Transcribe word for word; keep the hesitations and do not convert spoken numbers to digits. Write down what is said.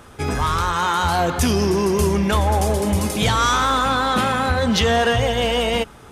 Ma tu non piangere.